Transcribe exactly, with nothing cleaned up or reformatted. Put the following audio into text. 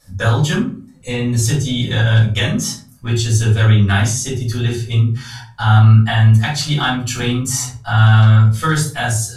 Belgium, in the city uh, Ghent, which is a very nice city to live in. Um, and actually I'm trained uh, first as